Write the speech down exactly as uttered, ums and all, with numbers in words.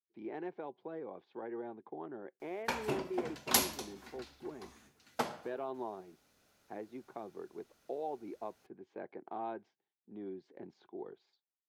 The N F L playoffs right around the corner and the N B A season in full swing. BetOnline has you covered with all the up-to-the-second odds, news, and scores.